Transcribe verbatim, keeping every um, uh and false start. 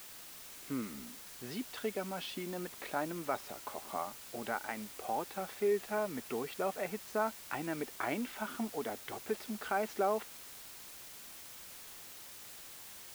Hm, Siebträgermaschine mit kleinem Wasserkocher oder ein Portafilter mit Durchlauferhitzer, einer mit einfachem oder doppeltem Kreislauf?